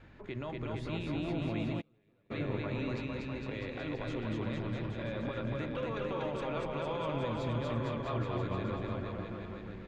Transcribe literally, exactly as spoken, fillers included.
Que no, pero sí hubo un movimiento de país, eh, algo pasó el lunes. Eh, bueno, de todo esto vamos a hablar con el señor Pablo Bueno.